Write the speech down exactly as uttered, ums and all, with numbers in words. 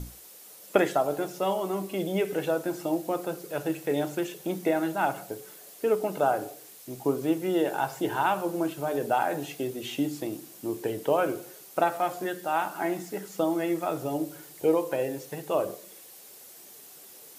prestava atenção ou não queria prestar atenção quanto a essas diferenças internas da África. Pelo contrário, inclusive acirrava algumas rivalidades que existissem no território para facilitar a inserção e a invasão europeia nesse território.